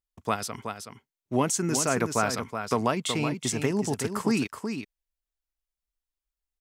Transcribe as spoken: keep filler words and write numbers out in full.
cytoplasm. Once in the, Once cytoplasm, in the cytoplasm, the light chain, the light chain is available, is available to cleave. To cleave.